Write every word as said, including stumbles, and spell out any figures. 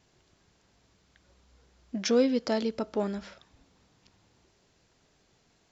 джой виталий папонов